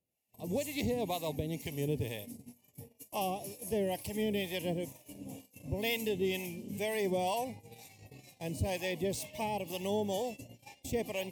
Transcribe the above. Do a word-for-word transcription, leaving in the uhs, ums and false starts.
What did you hear about the Albanian community here? Uh, they're a community that have blended in very well, and so they're just part of the normal Shepherd and